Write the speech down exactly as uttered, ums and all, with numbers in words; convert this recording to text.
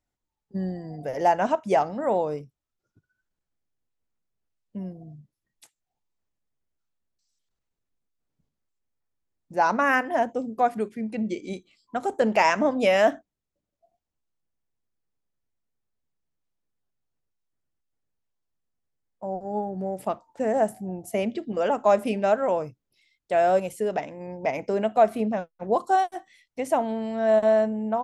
Ừm, vậy là nó hấp dẫn rồi. Ừm. Dã man hả? Tôi không coi được phim kinh dị. Nó có tình cảm không nhỉ? Ồ, mô Phật, thế là xém chút nữa là coi phim đó rồi. Trời ơi, ngày xưa bạn bạn tôi nó coi phim Hàn Quốc á, cái xong ờ, nó